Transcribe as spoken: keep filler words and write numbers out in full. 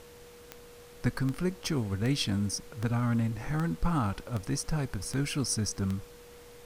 The conflictual relations that are an inherent part of this type of social system